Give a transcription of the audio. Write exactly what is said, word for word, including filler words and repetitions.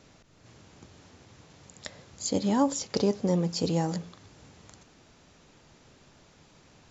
сериал секретные материалы